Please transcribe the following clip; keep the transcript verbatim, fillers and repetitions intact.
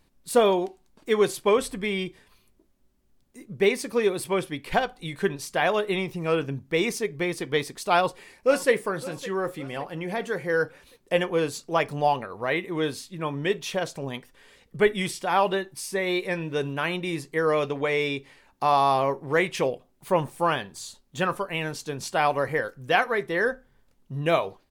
So it was supposed to be, basically it was supposed to be kept. You couldn't style it anything other than basic, basic, basic styles. Let's say, for instance, you were a female and you had your hair and it was like longer, right? It was, you know, mid-chest length, but you styled it, say, in the nineties era, the way uh, Rachel from Friends, Jennifer Aniston, styled her hair. That right there, no.